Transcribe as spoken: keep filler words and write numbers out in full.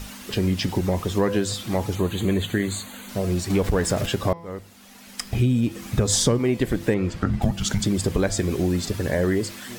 which on YouTube called Marcus Rogers, Marcus Rogers Ministries. Um, he's, he operates out of Chicago. He does so many different things, but God just continues to bless him in all these different areas.